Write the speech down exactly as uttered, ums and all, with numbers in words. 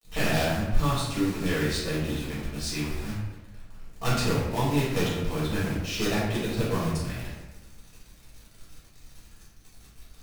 and passed through the various stages of intimacy with her, until, on the occasion of Poe's marriage, she had acted as her bridesmaid.